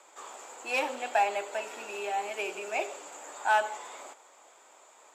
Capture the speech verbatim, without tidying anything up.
ये हमने पाइनएप्पल की लिया है रेडीमेड। आप